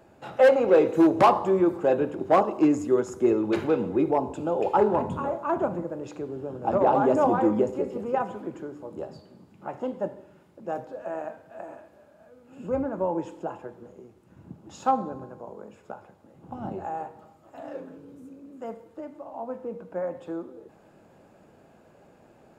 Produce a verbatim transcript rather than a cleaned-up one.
Anyway, to what do you credit, what is your skill with women? We want to know. I want I, to know. I, I don't think of any skill with women at all. Uh, yes, no, you do. I, yes, yes, yes, to be yes. absolutely truthful. Yes. I think that, that uh, uh, women have always flattered me. Some women have always flattered me. Why? Uh, uh, they've, they've always been prepared to